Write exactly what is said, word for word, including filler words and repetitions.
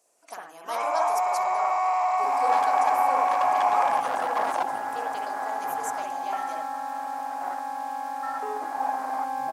Cania, mai provato special dog? Bocconi tutti a forma, morbidi e cremosi, trippette con carne fresca italiana del